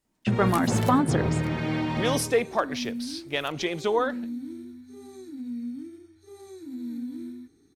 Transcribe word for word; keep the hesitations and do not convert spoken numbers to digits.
From our sponsors. Real Estate Partnerships. Again, I'm James Orr.